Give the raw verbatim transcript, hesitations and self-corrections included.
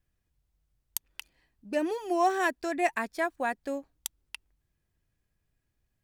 Gbemumuwo hã to ɖe atsiaƒua to.